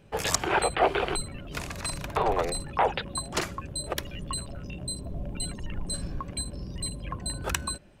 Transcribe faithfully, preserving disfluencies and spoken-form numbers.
I have a problem. Coleman out.